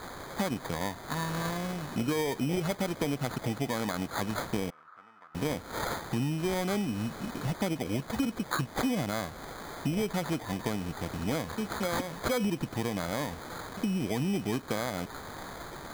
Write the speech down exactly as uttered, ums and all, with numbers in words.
해파리죠. 아. 이거, 이 해파리 때문에 다시 공포감을 많이 가질 수 있는 건데, 문제는 이 해파리가 어떻게 이렇게 급히하나, 이게 사실 관건이 있거든요. 그렇죠. 갑자기 이렇게 돌아나요. 이 원인이 뭘까?